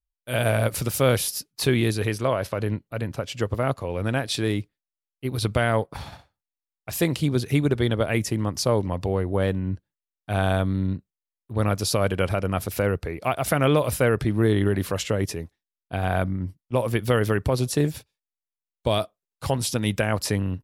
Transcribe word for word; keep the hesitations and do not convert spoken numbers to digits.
uh, for the first two years of his life, I didn't I didn't touch a drop of alcohol. And then actually, it was about, I think he was he would have been about eighteen months old, my boy, when um, when I decided I'd had enough of therapy. I, I found a lot of therapy really, really frustrating. Um, a lot of it very, very positive, but constantly doubting